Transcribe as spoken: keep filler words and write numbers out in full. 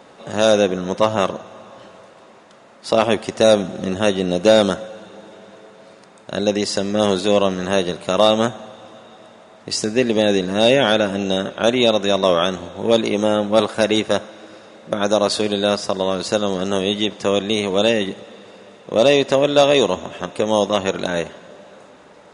هذا بن مطهر صاحب كتاب منهاج الندامة الذي سماه زورا منهاج الكرامة يستدل بهذه الآية على أن علي رضي الله عنه هو الإمام والخليفة بعد رسول الله صلى الله عليه وسلم، وأنه يجب توليه ولا يجب ولا يتولى غيره كما هو ظاهر الآية.